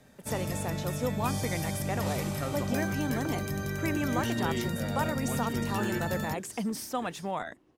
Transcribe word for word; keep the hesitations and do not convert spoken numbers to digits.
Setting essentials you'll want for your next getaway, like European linen, premium luggage options, buttery soft Italian leather bags, and so much more.